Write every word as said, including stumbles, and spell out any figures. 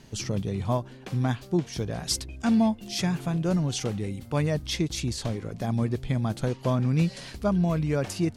استرالیایی ها محبوب شده است. اما شهروندان استرالیایی باید چه چیزهایی را در مورد پیامدهای قانونی و مالیاتی